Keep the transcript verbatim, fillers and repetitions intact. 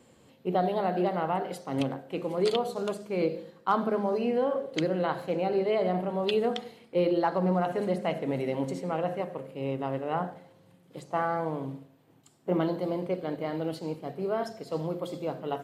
y también a la Liga Naval Española, que, como digo, son los que han promovido, tuvieron la genial idea y han promovido eh, la conmemoración de esta efeméride. Muchísimas gracias, porque la verdad están permanentemente planteándonos iniciativas que son muy positivas para la